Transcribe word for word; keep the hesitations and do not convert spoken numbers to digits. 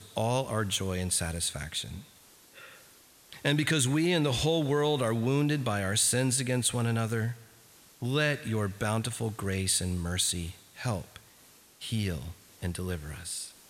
all our joy and satisfaction. And because we and the whole world are wounded by our sins against one another, let your bountiful grace and mercy help, heal, and deliver us.